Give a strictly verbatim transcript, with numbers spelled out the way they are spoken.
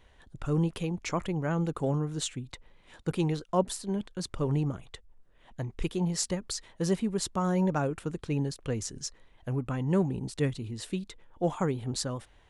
The pony came trotting round the corner of the street, looking as obstinate as pony might, and picking his steps as if he were spying about for the cleanest places, and would by no means dirty his feet or hurry himself